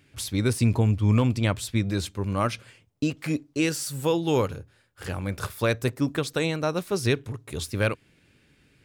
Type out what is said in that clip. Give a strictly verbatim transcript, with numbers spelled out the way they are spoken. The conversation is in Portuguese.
percebido, assim como tu não me tinha percebido desses pormenores, e que esse valor realmente reflete aquilo que eles têm andado a fazer, porque eles tiveram